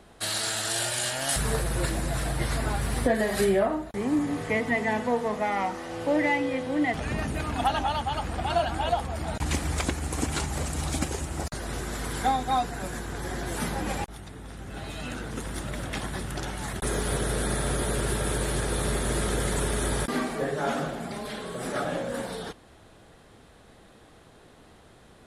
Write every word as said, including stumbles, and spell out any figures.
ဆက်လက်ပြီးတော့ကဲစကန်ပုဂ္ဂိုလ်ကကိုယ်တိုင်ရေကူးနဲ့ဖားလာဖားလာဖားလာဖားလာဖားလာကောင်းကောင်း